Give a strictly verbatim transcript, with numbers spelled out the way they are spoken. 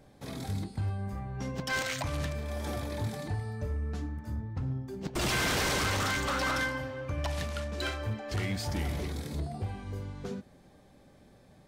Tasty.